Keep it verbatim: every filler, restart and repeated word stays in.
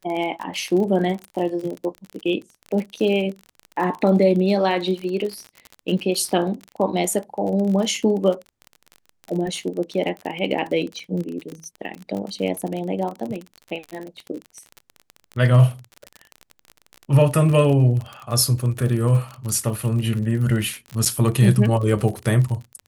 é, a chuva, né, traduzindo para o português, porque a pandemia lá de vírus em questão começa com uma chuva, uma chuva que era carregada aí de um vírus estranho. Então, achei essa bem legal também, tem na Netflix. Legal. Voltando ao assunto anterior, você estava falando de livros, você falou que retomou ali há pouco tempo.